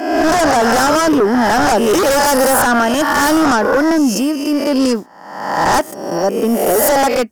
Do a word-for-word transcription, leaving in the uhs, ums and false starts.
ಯಾವಾಗ್ಲೂ ನಮ್ಮಲ್ಲಿ ಬೇಕಾಗಿರೋ ಸಾಮಾನ್ಯ ಖಾಲಿ ಮಾಡ್ಕೊಂಡು ನಮ್ ಜೀವ ತಿಂತಿರ್ಲಿ. ಇವತ್ತಿನ ಕೆಲಸ ಎಲ್ಲ